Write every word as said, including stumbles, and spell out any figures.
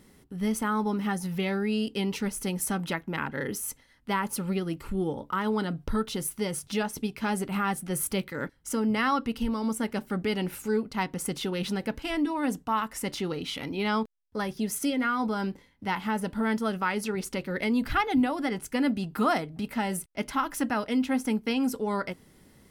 This album has very interesting subject matters. That's really cool. I want to purchase this just because it has the sticker. So now it became almost like a forbidden fruit type of situation, like a Pandora's box situation, you know? Like you see an album that has a parental advisory sticker and you kind of know that it's going to be good because it talks about interesting things or it